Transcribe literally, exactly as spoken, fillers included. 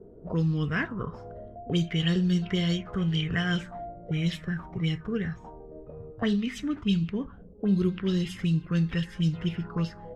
como dardos. Literalmente hay toneladas de estas criaturas. Al mismo tiempo, un grupo de cincuenta científicos